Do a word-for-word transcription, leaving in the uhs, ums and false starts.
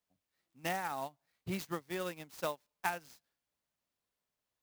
Now, he's revealing himself as